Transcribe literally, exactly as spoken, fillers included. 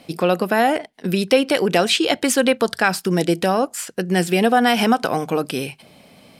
Kolegové, vítejte u další epizody podcastu Meditalks, dnes věnované hematoonkologii.